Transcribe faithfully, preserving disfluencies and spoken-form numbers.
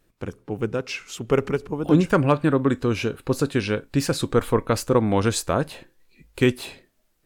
predpovedač, super predpovedač? Oni tam hlavne robili to, že v podstate, že ty sa super forecasterom môžeš stať, keď